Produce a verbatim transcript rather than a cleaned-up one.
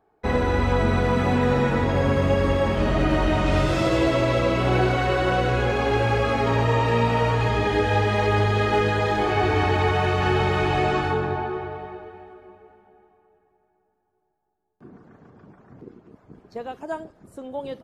제가 가장 성공의